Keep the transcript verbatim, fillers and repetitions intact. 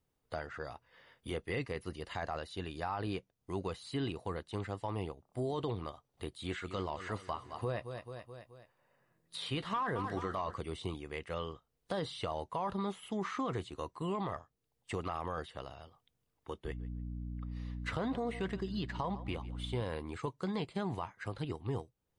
但是啊，也别给自己太大的心理压力。如果心理或者精神方面有波动呢，得及时跟老师反馈。其他人不知道可就信以为真了，但小高他们宿舍这几个哥们儿就纳闷起来了。不对，陈同学这个异常表现，你说跟那天晚上他有没有